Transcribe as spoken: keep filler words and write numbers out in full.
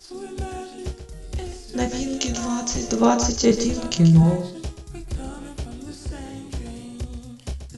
новинки двадцать двадцать один кино